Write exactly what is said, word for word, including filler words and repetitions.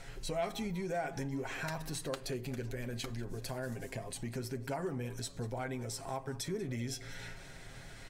So after you do that, then you have to start taking advantage of your retirement accounts, because the government is providing us opportunities